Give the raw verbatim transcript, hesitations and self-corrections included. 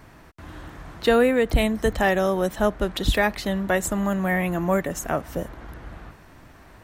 Joey retained the title with help of distraction by someone wearing a Mortis outfit.